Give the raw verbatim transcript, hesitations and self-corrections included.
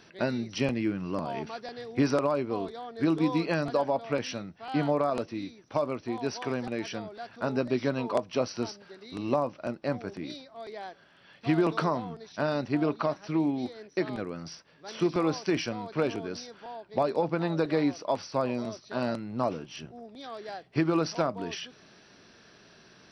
and genuine life. His arrival will be the end of oppression, immorality, poverty, discrimination, and the beginning of justice, love, and empathy. He will come, and he will cut through ignorance, superstition, prejudice, by opening the gates of science and knowledge. He will establish